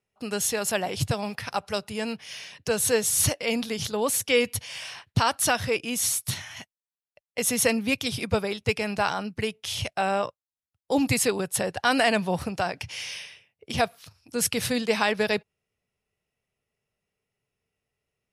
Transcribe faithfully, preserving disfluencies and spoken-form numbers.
dass sie aus Erleichterung applaudieren, dass es endlich losgeht. Tatsache ist, es ist ein wirklich überwältigender Anblick äh, um diese Uhrzeit, an einem Wochentag. Ich habe das Gefühl, die halbe Republik